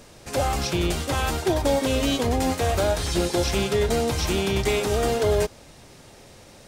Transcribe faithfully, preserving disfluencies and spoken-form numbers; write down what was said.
わしはここにいるから少しでもしてよ。